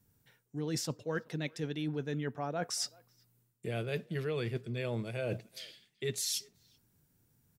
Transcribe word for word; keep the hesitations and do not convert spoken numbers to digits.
really support connectivity within your products? Yeah, that you really hit the nail on the head. It's